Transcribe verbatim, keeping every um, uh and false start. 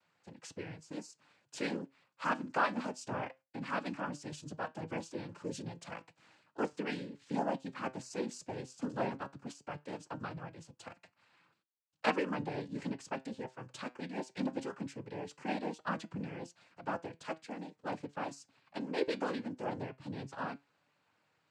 and experiences. Two, having gotten a head start and having conversations about diversity and inclusion in tech. Or three, feel like you've had the safe space to learn about the perspectives of minorities in tech. Every Monday, you can expect to hear from tech leaders, individual contributors, creators, entrepreneurs about their tech journey, life advice, and maybe they'll even throw in their opinions on